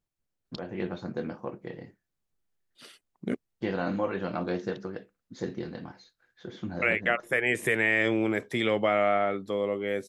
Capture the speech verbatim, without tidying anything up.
Me parece que es bastante mejor que, que Grant Morrison, aunque es cierto que se entiende más. Eso es una de las... Garth Ennis tiene un estilo para todo lo que es